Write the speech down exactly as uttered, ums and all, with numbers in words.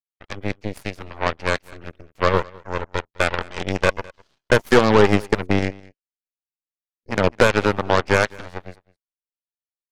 maybe if he sees Lamar Jackson, he can throw it a little bit better. Maybe that, that's the only way he's going to be, you know, better than Lamar Jackson is if he's